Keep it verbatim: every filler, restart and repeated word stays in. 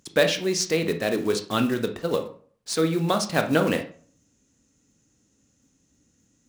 specially stated that it was under the pillow, so you must have known it.